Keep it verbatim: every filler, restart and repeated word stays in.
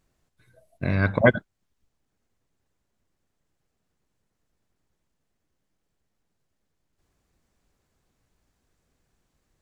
É, qual é-